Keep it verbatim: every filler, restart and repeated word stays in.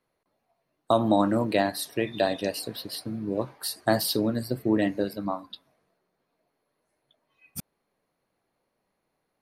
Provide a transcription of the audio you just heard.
A monogastric digestive system works as soon as the food enters the mouth.